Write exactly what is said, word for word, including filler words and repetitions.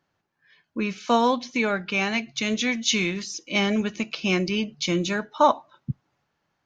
We fold the organic ginger juice in with the candied ginger pulp.